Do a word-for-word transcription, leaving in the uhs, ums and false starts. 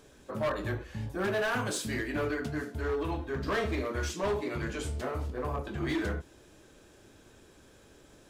a party. They're they're in an atmosphere. You know, they're they're they're a little they're drinking or they're smoking or they're just no, they don't have to do either.